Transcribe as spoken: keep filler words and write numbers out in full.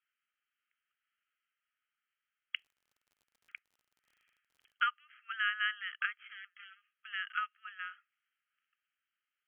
Aboƒola la le atsɛ ɖem kple abo la.